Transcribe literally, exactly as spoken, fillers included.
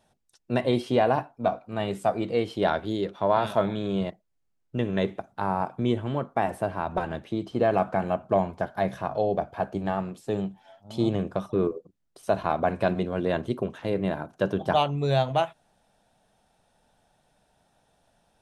ในเอเชียและแบบในเซาท์อีสต์เอเชียพี่เพราะว่าเขามีอ่าหนึ่งในอ่ามีทั้งหมดแปดสถาบันนะพี่ที่ได้รับการรับรองจากไอคาโอแบบแพลตินัมซึ่งอ๋อที่หนึ่งก็คือสถาบันการบินพลเรือนที่กรุงเทพนี่แหละครับจตุจักร ดอนเมืองปะ